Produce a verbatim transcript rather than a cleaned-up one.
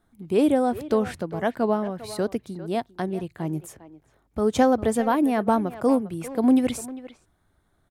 верила в то, что Барак Обама все-таки не американец. Получал образование Обама в Колумбийском университете.